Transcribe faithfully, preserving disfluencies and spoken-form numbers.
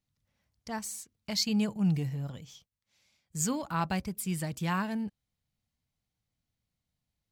Das erschien ihr ungehörig. So arbeitet sie seit Jahren